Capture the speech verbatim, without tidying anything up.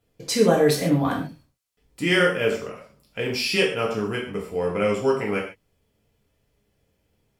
two letters in one. Dear Ezra, I am shit not to have written before, but I was working like